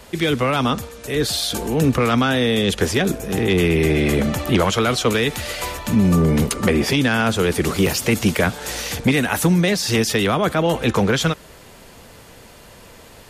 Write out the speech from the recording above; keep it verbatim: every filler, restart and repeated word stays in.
El programa es un programa especial eh, y vamos a hablar sobre mmm, medicina, sobre cirugía estética. Miren, hace un mes se, se llevaba a cabo el Congreso